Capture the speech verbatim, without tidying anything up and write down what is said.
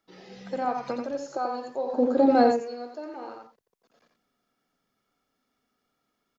Раптом прискали в око кремезний отаман.